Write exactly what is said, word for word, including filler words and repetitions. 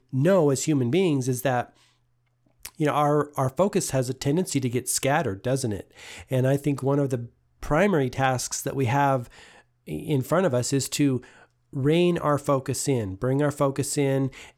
know as human beings is that, you know, our, our focus has a tendency to get scattered, doesn't it? And I think one of the primary tasks that we have in front of us is to rein our focus in, bring our focus in